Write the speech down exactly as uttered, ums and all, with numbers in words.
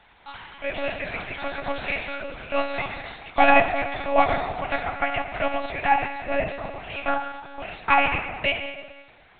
Una campaña promocional de desconocimiento, pues A F P